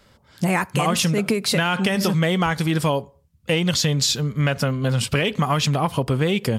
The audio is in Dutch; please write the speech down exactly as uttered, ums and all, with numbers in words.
Nou ja, kent. Als je hem, ik, ik zeg, nou, kent of meemaakt of in ieder geval enigszins met hem, met hem spreekt. Maar als je hem de afgelopen weken